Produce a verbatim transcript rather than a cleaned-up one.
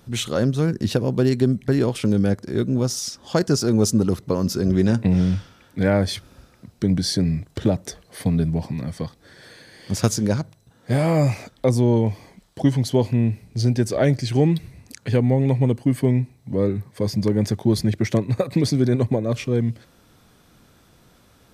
beschreiben soll. Ich habe aber bei dir, bei dir auch schon gemerkt, irgendwas, heute ist irgendwas in der Luft bei uns irgendwie, ne? Mhm. Ja, ich bin ein bisschen platt von den Wochen einfach. Was hast du denn gehabt? Ja, also Prüfungswochen sind jetzt eigentlich rum. Ich habe morgen nochmal eine Prüfung, weil fast unser ganzer Kurs nicht bestanden hat, müssen wir den nochmal nachschreiben.